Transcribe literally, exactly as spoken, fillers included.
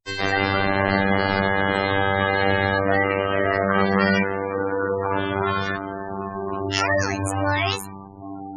Hello, explorers!